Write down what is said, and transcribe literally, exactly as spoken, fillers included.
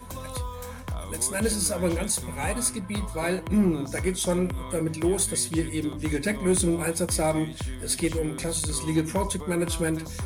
Letzten Endes ist es aber ein ganz breites Gebiet, weil mh, da geht es schon damit los, dass wir eben Legal Tech Lösungen im Einsatz haben. Es geht um klassisches Legal Project Management.